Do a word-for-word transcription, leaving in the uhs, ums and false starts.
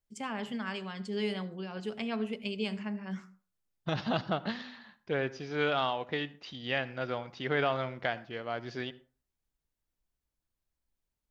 接下来去哪里玩，觉得有点无聊，就哎，要不去 A 店看看？对，其实啊，我可以体验那种体会到那种感觉吧，就是